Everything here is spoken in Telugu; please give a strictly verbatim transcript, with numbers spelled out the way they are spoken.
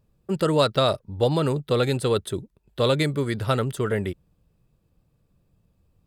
తరువాత బొమ్మను తొలగించవచ్చు తొలగింపు విధానం చూడండి.